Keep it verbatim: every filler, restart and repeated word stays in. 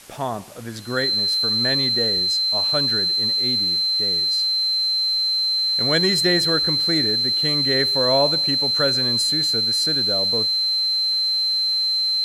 pomp of his greatness for many days, a hundred and eighty days. And when these days were completed, the king gave for all the people present in Susa, the citadel, both